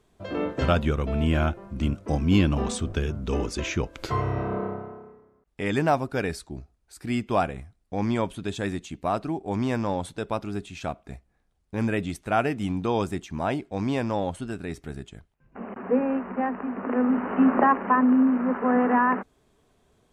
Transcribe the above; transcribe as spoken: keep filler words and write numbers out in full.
Radio România din o mie nouă sute douăzeci și opt. Elena Văcărescu, scriitoare, o mie opt sute șaizeci și patru - o mie nouă sute patruzeci și șapte. Înregistrare din douăzeci mai o mie nouă sute treisprezece.